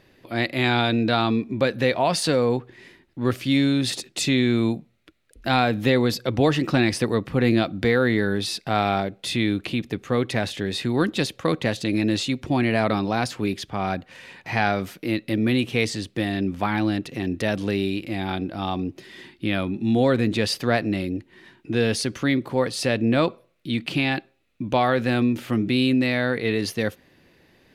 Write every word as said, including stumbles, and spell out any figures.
And um, but they also refused to. Uh, there was abortion clinics that were putting up barriers uh, to keep the protesters, who weren't just protesting, and as you pointed out on last week's pod, have in, in many cases been violent and deadly, and um, you know, more than just threatening. The Supreme Court said, nope, you can't bar them from being there. It is their